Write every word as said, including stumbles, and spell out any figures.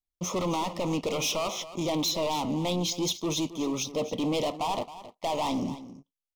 informar que Microsoft llançarà menys dispositius de primera part cada any.